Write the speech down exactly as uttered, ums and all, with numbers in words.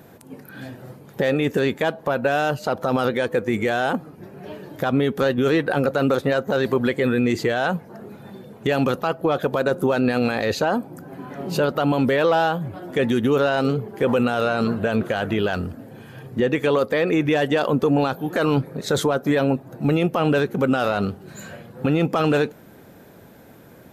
T N I terikat pada Sabta Marga ketiga, kami prajurit Angkatan Bersenjata Republik Indonesia yang bertakwa kepada Tuhan Yang Maha Esa, serta membela kejujuran, kebenaran, dan keadilan. Jadi kalau T N I diajak untuk melakukan sesuatu yang menyimpang dari kebenaran, menyimpang dari